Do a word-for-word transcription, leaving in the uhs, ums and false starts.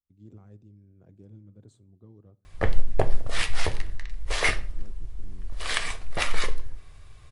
جيل عادي من أجيال المدارس المجاورة. دلوقتي في